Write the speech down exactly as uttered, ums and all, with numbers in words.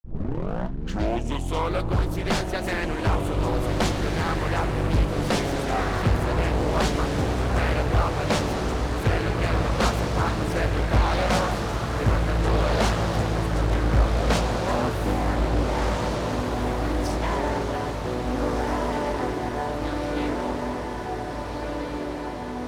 Uso solo coincidencias en un lapso, dos segundos enamorado y con seis estancias de tu alma. Pero toma luz, sé lo que me pasa cuando se te cae voz. Te manda toda la noche,